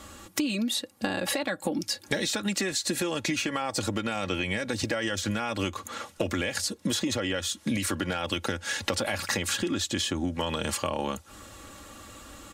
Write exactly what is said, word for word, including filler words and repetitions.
teams uh, verder komt. Ja, is dat niet te veel een clichématige benadering? Hè? Dat je daar juist de nadruk op legt. Misschien zou je juist liever benadrukken dat er eigenlijk geen verschil is tussen hoe mannen en vrouwen